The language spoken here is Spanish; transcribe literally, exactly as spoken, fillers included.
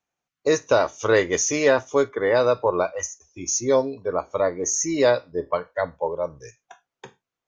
Esta freguesía fue creada por la escisión de la freguesía de Campo Grande.